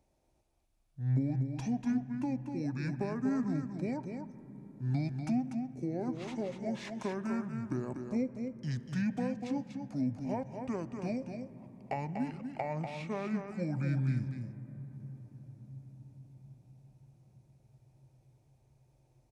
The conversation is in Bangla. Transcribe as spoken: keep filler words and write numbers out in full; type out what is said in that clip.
মধ্যবিত্ত পরিবারের উপর নতুন কর সংস্কারের ব্যাপক ইতিবাচক প্রভাবটা তো আমি আশাই করিনি।